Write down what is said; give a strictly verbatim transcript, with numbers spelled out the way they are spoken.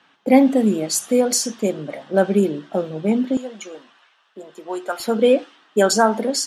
Trenta dies té el setembre, l'abril, el novembre i el juny, vint-i-vuit el febrer i els altres